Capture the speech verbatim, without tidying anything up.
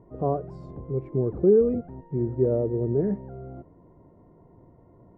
pots much more clearly. You've got one there.